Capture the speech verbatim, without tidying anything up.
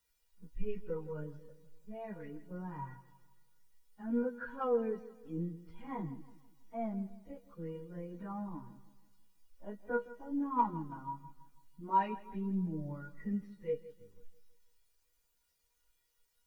The paper was very black, and the colors intense and thickly laid on, that the phenomenon might be more conspicuous.